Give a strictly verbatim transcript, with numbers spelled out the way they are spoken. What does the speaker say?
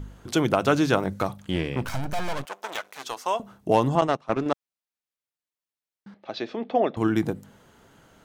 점이 낮아지지 않을까. 예. 강 달러가 조금 약해져서 원화나 다른 나라 다시 숨통을 돌리는